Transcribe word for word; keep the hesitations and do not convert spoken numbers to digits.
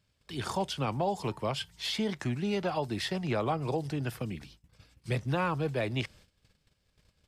in godsnaam mogelijk was, circuleerde al decennia lang rond in de familie. Met name bij nicht